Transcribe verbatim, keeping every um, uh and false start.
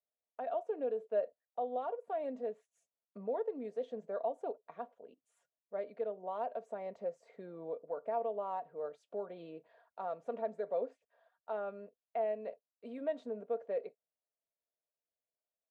I also noticed that a lot of scientists, more than musicians, they're also athletes, right? You get a lot of scientists who work out a lot, who are sporty. Um, sometimes they're both. Um, and you mentioned in the book that it